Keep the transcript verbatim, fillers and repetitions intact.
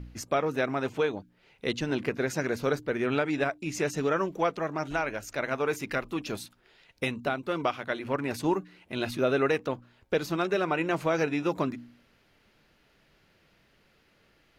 disparos de arma de fuego, hecho en el que tres agresores perdieron la vida y se aseguraron cuatro armas largas, cargadores y cartuchos. En tanto, en Baja California Sur, en la ciudad de Loreto, personal de la Marina fue agredido con